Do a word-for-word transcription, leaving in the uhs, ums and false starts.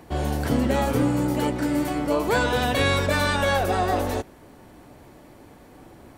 クラウンが空語があるならば